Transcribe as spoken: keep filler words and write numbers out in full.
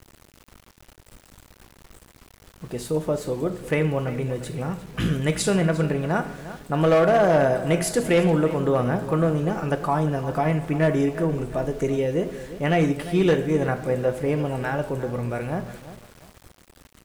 Okay, so far so good. frame one அப்படினு வெச்சுக்கலாம். Next வந்து என்ன பண்றீங்கன்னா நம்மளோட நெக்ஸ்ட் ஃப்ரேம் உள்ள கொண்டு வாங்க. கொண்டு வந்தீங்கன்னா அந்த காயின் அந்த காயின் பின்னாடி இருக்கு, உங்களுக்கு பார்த்தா தெரியாது ஏன்னா இது கீழ இருக்கு. இத நான் இப்ப இந்த ஃப்ரேமை நான் மேலே கொண்டு போறேன் பாருங்க.